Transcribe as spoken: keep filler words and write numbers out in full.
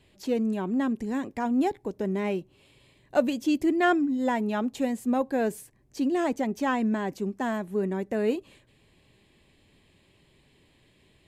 trên nhóm năm thứ hạng cao nhất của tuần này. Ở vị trí thứ năm là nhóm Chainsmokers, chính là hai chàng trai mà chúng ta vừa nói tới.